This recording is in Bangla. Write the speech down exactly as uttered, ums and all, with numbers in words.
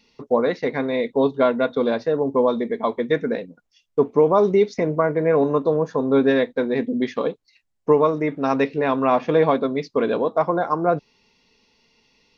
পরে সেখানে কোস্ট গার্ডরা চলে আসে এবং প্রবাল দ্বীপে কাউকে যেতে দেয় না। তো প্রবাল দ্বীপ সেন্ট মার্টিনের অন্যতম সৌন্দর্যের একটা যেহেতু বিষয়, প্রবাল দ্বীপ না দেখলে আমরা আসলেই হয়তো মিস করে যাব। তাহলে আমরা